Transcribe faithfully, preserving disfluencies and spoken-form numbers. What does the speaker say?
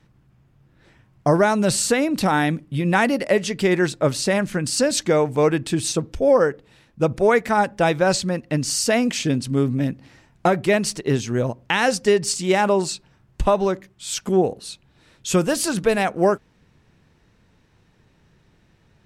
Around the same time, United Educators of San Francisco voted to support the boycott, divestment, and sanctions movement against Israel, as did Seattle's public schools. So this has been at work.